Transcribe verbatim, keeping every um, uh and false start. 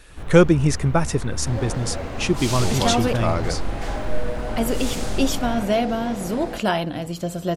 Curbing his combativeness in business should be one of his chief aims. Also ich, ich war selber so klein, als ich das das letzte